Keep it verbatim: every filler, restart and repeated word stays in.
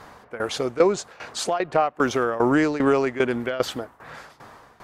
there. So those slide toppers are a really, really good investment.